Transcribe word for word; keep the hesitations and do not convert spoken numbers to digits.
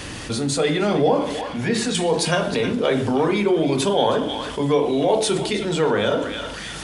And say, you know what, this is what's happening. They breed all the time. We've got lots of kittens around.